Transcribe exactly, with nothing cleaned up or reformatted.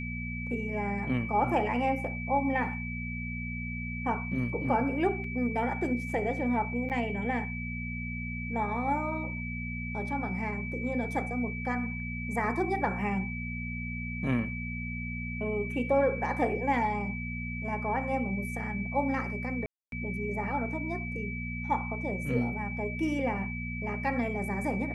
thì là ừ. có thể là anh em sẽ ôm lại, hoặc ừ. cũng ừ. có những lúc nó đã từng xảy ra trường hợp như thế này, đó là nó ở trong bảng hàng tự nhiên nó chật ra một căn giá thấp nhất bảng hàng. ừ. Ừ, thì tôi đã thấy là là có anh em ở một sàn ôm lại cái căn đấy, bởi vì giá của nó thấp nhất thì họ có thể dựa ừ. vào cái key là là căn này là giá rẻ nhất